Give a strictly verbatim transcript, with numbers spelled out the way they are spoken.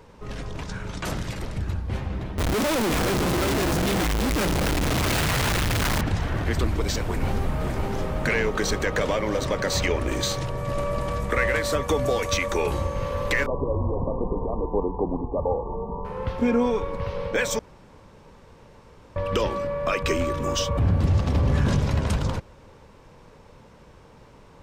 Esto no puede ser bueno. Creo que se te acabaron las vacaciones. Regresa al convoy, chico. Quédate ahí hasta que te llame por el comunicador. Pero... eso... Don, hay que irnos.